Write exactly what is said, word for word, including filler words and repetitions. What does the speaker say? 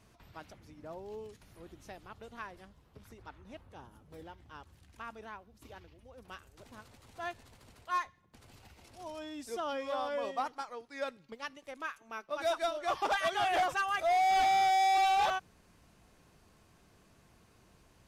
Quan trọng gì đâu. Thôi từng xem map đớt hai nhá. Pupsi bắn hết cả mười lăm à ba mươi round, Pupsi ăn được cũng mỗi mạng vẫn thắng. Đây. Đây. Ôi trời ơi. Mở bát mạng đầu tiên. Mình ăn những cái mạng mà quan trọng. Ok ok ok. Sao anh?